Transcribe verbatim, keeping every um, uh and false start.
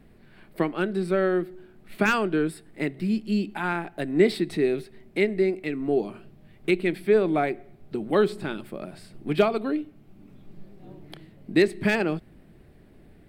from undeserved founders and D E I initiatives ending and more. It can feel like the worst time for us. Would y'all agree? This panel